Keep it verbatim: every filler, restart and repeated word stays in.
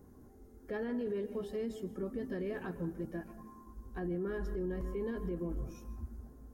Cada nivel posee su propia tarea a completar, además de una escena de bonus.